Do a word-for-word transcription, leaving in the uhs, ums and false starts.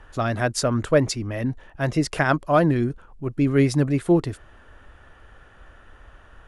The line had some twenty men, and his camp, I knew, would be reasonably fortified.